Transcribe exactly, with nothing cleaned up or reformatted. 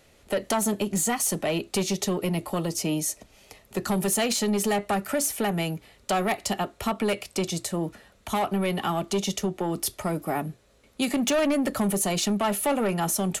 that doesn't exacerbate digital inequalities. The conversation is led by Chris Fleming, Director at Public Digital, partner in our Digital Boards programme. You can join in the conversation by following us on Twitter